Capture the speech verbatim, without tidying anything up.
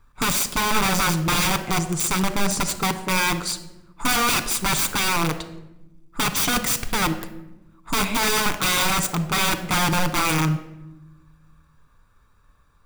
Her skin was as black as the San Francisco frogs. Her lips were scarlet, her cheeks pink, her hair and eyes a bright golden brown.